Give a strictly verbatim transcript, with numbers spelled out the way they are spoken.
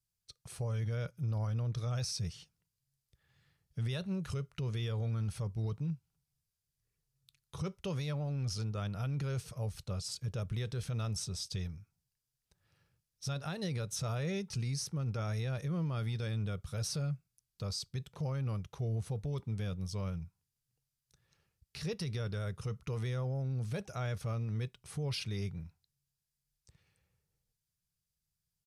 Folge neununddreißig. Werden Kryptowährungen verboten? Kryptowährungen sind ein Angriff auf das etablierte Finanzsystem. Seit einiger Zeit liest man daher immer mal wieder in der Presse, dass Bitcoin und Co. verboten werden sollen. Kritiker der Kryptowährung wetteifern mit Vorschlägen.